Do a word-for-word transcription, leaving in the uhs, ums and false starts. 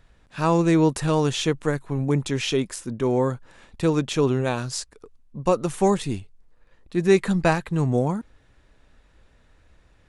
How they will tell the shipwreck when winter shakes the door, till the children ask, "But the forty, did they come back no more?"